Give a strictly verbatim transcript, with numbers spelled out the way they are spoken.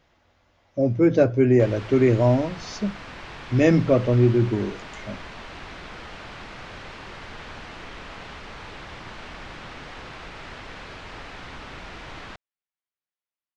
On peut appeler à la tolérance même quand on est de gauche.